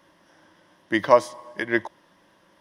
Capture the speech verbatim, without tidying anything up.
because it requires